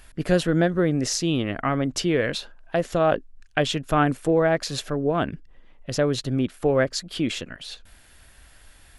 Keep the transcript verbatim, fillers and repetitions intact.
Because remembering the scene in Armentières, I thought I should find four axes for one, as I was to meet four executioners.